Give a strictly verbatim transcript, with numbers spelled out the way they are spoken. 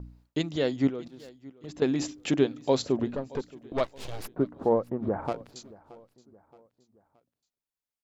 In their eulogies, Mister Lee's children also recounted what she stood for in their hearts.